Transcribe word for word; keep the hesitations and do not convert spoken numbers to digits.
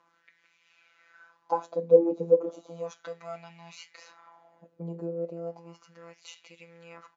Так что думайте, выключить ее, чтобы она носит не говорила двести двадцать четыре мне в